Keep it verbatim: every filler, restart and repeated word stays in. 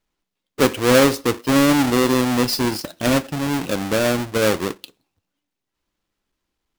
It was the thin little Missus Anthony in brown velvet.